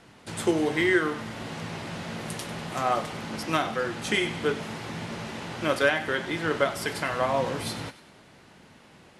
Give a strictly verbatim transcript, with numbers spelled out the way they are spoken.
tool here, uh, it's not very cheap, but you know, it's accurate. These are about six hundred dollars.